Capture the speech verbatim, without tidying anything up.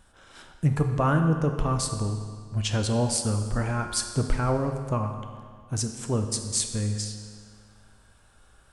and combined with the possible, which has also, perhaps, the power of thought as it floats in space.